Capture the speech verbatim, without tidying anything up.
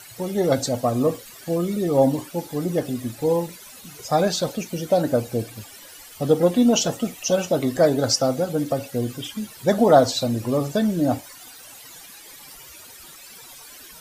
πολύ ατσαπαλό, πολύ όμορφο, πολύ διακριτικό. Θα αρέσει σε αυτούς που ζητάνε κάτι τέτοιο. Θα το προτείνω σε αυτούς που τους αρέσουν τα αγγλικά υγρά στάνταρ, δεν υπάρχει περίπτωση. Δεν κουράζει σαν μικρό, δεν είναι.